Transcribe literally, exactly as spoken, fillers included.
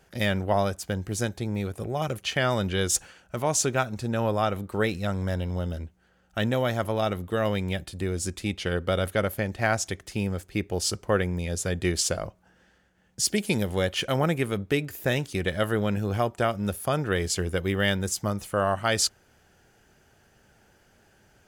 And while it's been presenting me with a lot of challenges, I've also gotten to know a lot of great young men and women. I know I have a lot of growing yet to do as a teacher, but I've got a fantastic team of people supporting me as I do so. Speaking of which, I want to give a big thank you to everyone who helped out in the fundraiser that we ran this month for our high school.